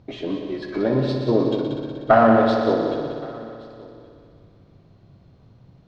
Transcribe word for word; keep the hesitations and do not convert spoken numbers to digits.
Is Glenys Thornton, Baroness Thornton.